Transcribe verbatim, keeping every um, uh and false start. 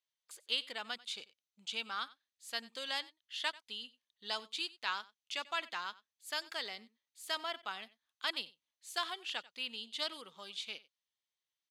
એક રમત છે જેમાં સંતુલન, શક્તિ, લવચિકતા, ચપળતા, સંકલન, સમર્પણ અને સહનશક્તિની જરૂર હોય છે.